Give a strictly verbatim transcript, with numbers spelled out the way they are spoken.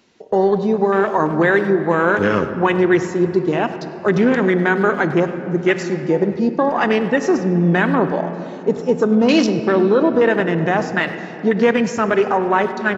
old you were or where you were yeah. when you received a gift? Or do you even remember a gift, the gifts you've given people? I mean, this is memorable. It's, it's amazing. For a little bit of an investment, you're giving somebody a lifetime